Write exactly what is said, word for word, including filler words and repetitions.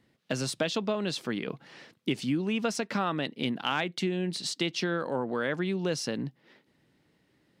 As a special bonus for you, if you leave us a comment in iTunes, Stitcher, or wherever you listen,